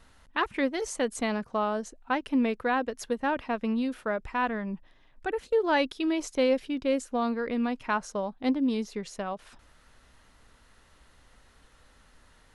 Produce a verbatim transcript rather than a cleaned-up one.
"After this," said Santa Claus, "I can make rabbits without having you for a pattern. But if you like, you may stay a few days longer in my castle and amuse yourself."